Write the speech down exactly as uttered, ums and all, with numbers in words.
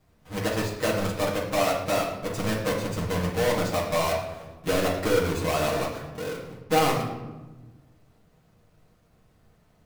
Mikä siis käytännössä tarkoittaa, että, että sä nettoukset sen tuhatkolmesataa ja elät köyhyysrajalla. Tämä on